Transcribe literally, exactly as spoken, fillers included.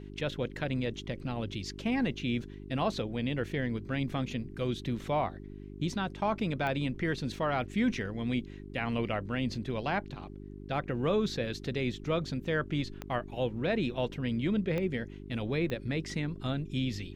just what cutting-edge technologies can achieve, and also when interfering with brain function goes too far. He's not talking about Ian Pearson's far-out future when we download our brains into a laptop. Doctor Rose says today's drugs and therapies are already altering human behavior in a way that makes him uneasy.